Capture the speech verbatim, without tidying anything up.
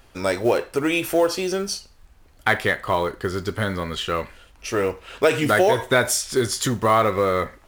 like what, three, four seasons? I can't call it because it depends on the show. True. Like Euphoria. Like that's it's too broad of a